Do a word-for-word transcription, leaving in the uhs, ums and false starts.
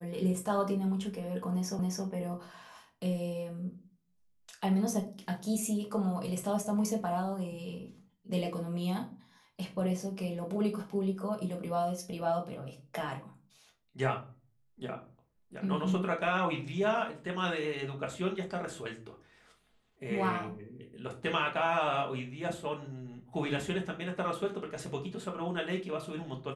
El, el Estado tiene mucho que ver con eso, con eso, pero eh, al menos aquí, aquí sí, como el Estado está muy separado de, de la economía, es por eso que lo público es público y lo privado es privado, pero es caro. Ya, ya, ya. No, nosotros acá hoy día el tema de educación ya está resuelto. Wow. Eh, los temas acá hoy día son jubilaciones también está resuelto porque hace poquito se aprobó una ley que va a subir un montón